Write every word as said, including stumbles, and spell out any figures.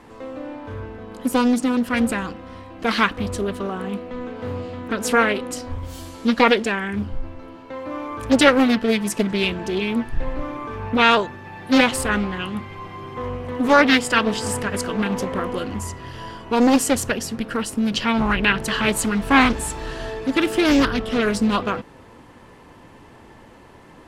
As long as no one finds out, they're happy to live a lie. That's right. You got it down. You don't really believe he's going to be in, do you? Well, yes and no. We've already established this guy's got mental problems. While most suspects would be crossing the channel right now to hide somewhere in France, I've got a feeling that our killer is not that